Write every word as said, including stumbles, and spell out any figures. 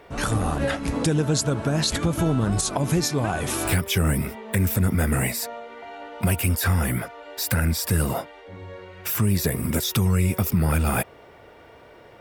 Khan delivers the best performance of his life. Capturing infinite memories. Making time stand still. Freezing the story of my life.